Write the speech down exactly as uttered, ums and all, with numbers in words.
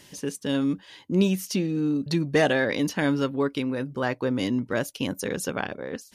system needs to do better in terms of working with Black women breast cancer survivors?